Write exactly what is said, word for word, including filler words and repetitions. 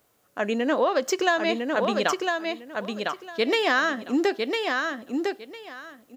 அப்படின்னு ஓ வச்சுக்கலாமே அப்படிங்கிற வச்சுக்கலாமே அப்படிங்கிறான். என்னையா இந்த என்னையா இந்த என்னையா